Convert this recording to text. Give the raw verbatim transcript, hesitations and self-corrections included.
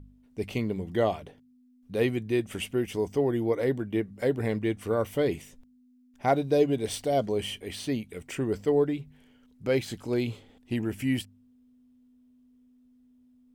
the kingdom of God. David did for spiritual authority what Abraham did for our faith. How did David establish a seat of true authority? Basically, he refused